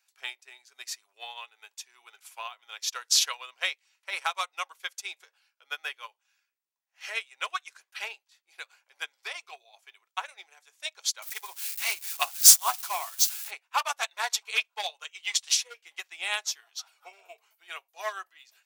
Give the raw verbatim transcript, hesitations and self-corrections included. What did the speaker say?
paintings, and they see one, and then two, and then five, and then I start showing them, hey, hey, how about number fifteen? And then they go, hey, you know what, you could paint, you know, and then they go off into it. I don't even have to think of stuff. People go, hey, uh, slot cars, hey, how about that magic eight ball that you used to shake and get the answers? Oh, you know, Barbies,